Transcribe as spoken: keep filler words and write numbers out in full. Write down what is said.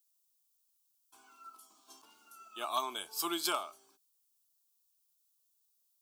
いや、あのね、それじゃあ、